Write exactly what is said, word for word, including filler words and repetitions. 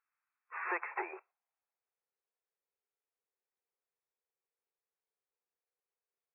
sixty.